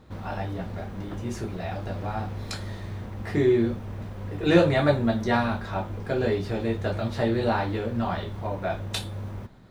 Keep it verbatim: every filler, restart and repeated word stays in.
อะไรอย่างแบบดีที่สุดแล้วแต่ว่าคือเรื่องนี้มันมันยากครับก็เลยเชอร์เลตจะต้องใช้เวลาเยอะหน่อยพอแบบ